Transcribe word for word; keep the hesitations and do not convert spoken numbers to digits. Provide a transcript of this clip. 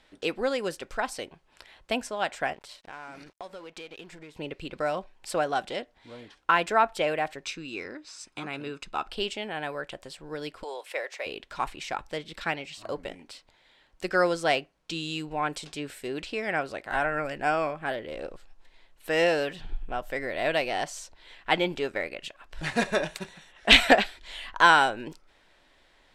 It really was depressing. Thanks a lot, Trent. Um, although it did introduce me to Peterborough, so I loved it. Right. I dropped out after two years, and okay. I moved to Bobcaygeon, and I worked at this really cool fair trade coffee shop that had kind of just okay. opened. The girl was like, do you want to do food here? And I was like, I don't really know how to do food. I'll figure it out, I guess. I didn't do a very good job. um,